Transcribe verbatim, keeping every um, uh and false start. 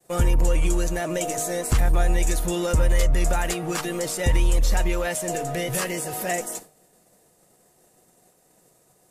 Funny boy, you is not making sense. Have my niggas pull up in that big body with the machete and chop your ass into bits. That is a fact.